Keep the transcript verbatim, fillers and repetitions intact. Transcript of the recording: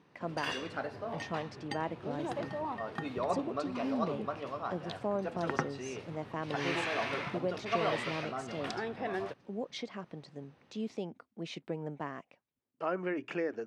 come back and trying to de-radicalize them. So what do you make of the foreign fighters and their families who went to join Islamic State? What should happen to them? Do you think we should bring them back? I'm very clear that